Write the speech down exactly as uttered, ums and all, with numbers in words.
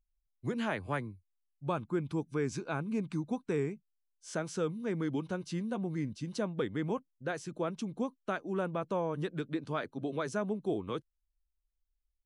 Nguyễn Hải Hoành, bản quyền thuộc về dự án nghiên cứu quốc tế. Sáng sớm ngày mười bốn tháng chín năm một nghìn chín trăm bảy mươi mốt, Đại sứ quán Trung Quốc tại Ulaanbaatar nhận được điện thoại của Bộ Ngoại giao Mông Cổ nói